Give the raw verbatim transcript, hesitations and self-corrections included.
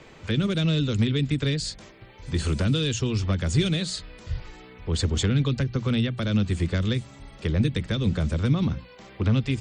pleno verano del dos mil veintitrés, disfrutando de sus vacaciones, pues se pusieron en contacto con ella para notificarle que le han detectado un cáncer de mama. Una noticia